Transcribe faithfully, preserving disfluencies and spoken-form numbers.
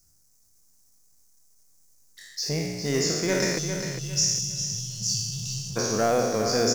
Sí, y eso fíjate que apresurado, entonces